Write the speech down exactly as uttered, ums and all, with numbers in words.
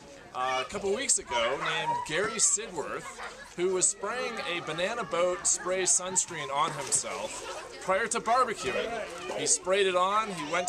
Uh, a couple weeks ago named Gary Sidworth, who was spraying a Banana Boat spray sunscreen on himself prior to barbecuing. He sprayed it on, he went